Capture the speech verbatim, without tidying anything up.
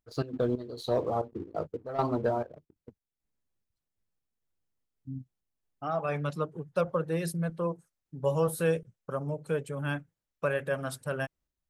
दर्शन करने का सौभाग्य मिला तो बड़ा मजा आया। हाँ भाई, मतलब उत्तर प्रदेश में तो बहुत से प्रमुख जो हैं पर्यटन स्थल हैं।